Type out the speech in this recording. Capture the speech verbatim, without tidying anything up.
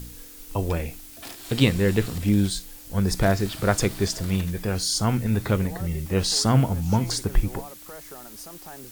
away. Again, there are different views on this passage, but I take this to mean that there are some in the covenant community, there's some amongst the people